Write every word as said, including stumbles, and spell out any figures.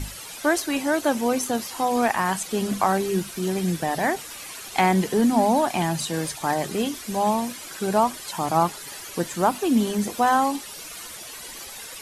First, we heard the voice of Seoul asking, "Are you feeling better?" And Eunho answers quietly, "뭐 그럭저럭," which roughly means, well,